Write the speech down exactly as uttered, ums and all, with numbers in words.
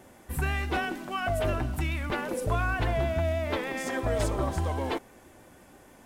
Say that watch the tears falling. Serious or Rasta about?